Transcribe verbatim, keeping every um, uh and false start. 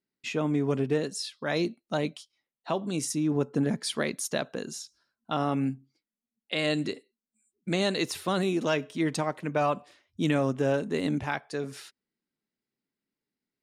show me what it is, right? Like, help me see what the next right step is. Um, and man, it's funny, like you're talking about, you know, the, the impact of